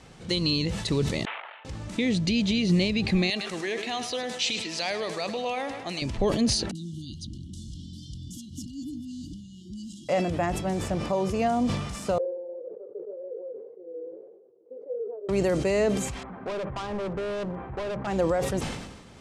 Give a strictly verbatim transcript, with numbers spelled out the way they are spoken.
they need to advance. Here's D G's Navy Command Career Counselor, Chief Zyra Rebelar, on the importance of an advancement symposium, so read their bibs, where to find their bib, where to find the reference.